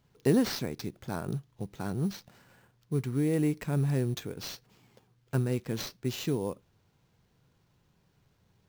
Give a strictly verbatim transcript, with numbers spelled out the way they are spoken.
illustrated plan or plans would really come home to us and make us be sure